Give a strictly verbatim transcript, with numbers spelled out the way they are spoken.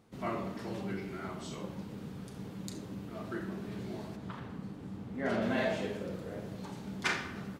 I'm on the patrol division now, so not frequently anymore. You're on the night shift, though, right?